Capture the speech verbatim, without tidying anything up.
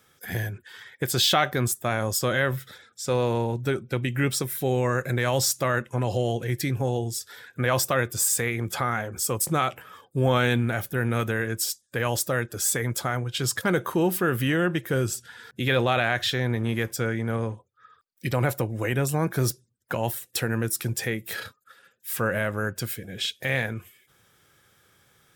and it's a shotgun style. So every, so there, there'll be groups of four, and they all start on a hole, eighteen holes, and they all start at the same time. So it's not one after another. It's they all start at the same time, which is kind of cool for a viewer because you get a lot of action, and you get to, you know, you don't have to wait as long because golf tournaments can take forever to finish. And